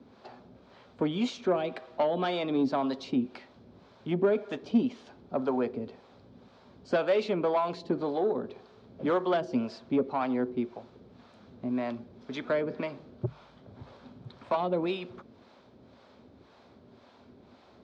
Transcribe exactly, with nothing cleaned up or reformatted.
For you strike all my enemies on the cheek. You break the teeth of the wicked. Salvation belongs to the Lord. Your blessings be upon your people. Amen. Would you pray with me? Father, we